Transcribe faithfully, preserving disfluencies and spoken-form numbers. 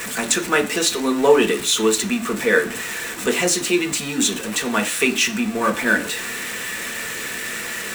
I took my pistol and loaded it so as to be prepared, but hesitated to use it until my fate should be more apparent.